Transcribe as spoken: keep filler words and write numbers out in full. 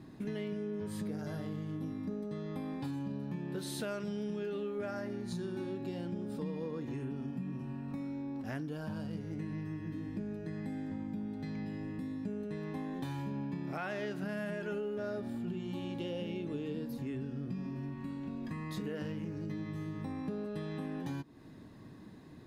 Evening sky, the sun will rise again for you and I. I've had a lovely day with you today.